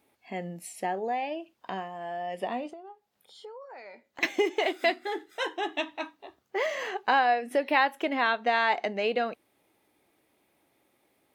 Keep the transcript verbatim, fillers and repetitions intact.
Hensele. Uh, is that how you say that? Sure. um, so cats can have that, and they don't